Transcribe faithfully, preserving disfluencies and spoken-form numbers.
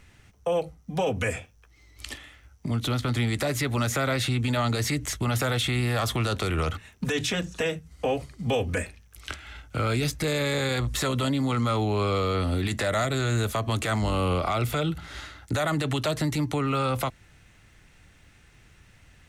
o bobe. Mulțumesc pentru invitație, bună seara și bine v-am găsit, bună seara și ascultătorilor. De ce te o bobe? Este pseudonimul meu literar, de fapt mă cheamă altfel, dar am debutat în timpul